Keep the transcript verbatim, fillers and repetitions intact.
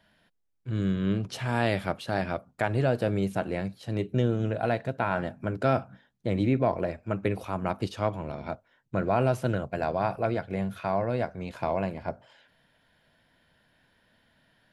อืมใช่ครับใช่ครับการที่เราจะมีสัตว์เลี้ยงชนิดหนึ่งหรืออะไรก็ตามเนี่ยมันก็อย่างที่พี่บอกเลยมันเป็นความรับผิดชอบของเราครับเหมือนว่าเราเสนอไปแล้วว่าเราอยากเลี้ยงเขาเราอยากมีเขาอะไรเงี้ยครับ